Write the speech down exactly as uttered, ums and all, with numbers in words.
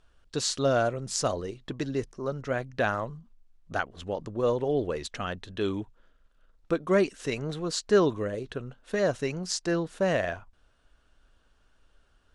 To slur and sully, to belittle and drag down, that was what the world always tried to do. But great things were still great, and fair things still fair.